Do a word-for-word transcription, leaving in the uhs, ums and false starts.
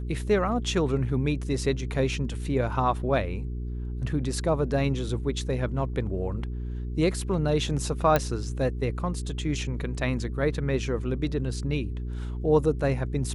If there are children who meet this education to fear halfway, and who discover dangers of which they have not been warned, the explanation suffices that their constitution contains a greater measure of libidinous need, or that they have been